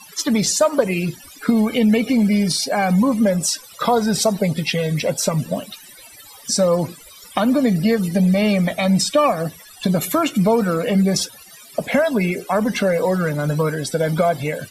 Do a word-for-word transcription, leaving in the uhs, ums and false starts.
to be somebody who, in making these uh, movements, causes something to change at some point. So I'm going to give the name N star to the first voter in this apparently arbitrary ordering on the voters that I've got here.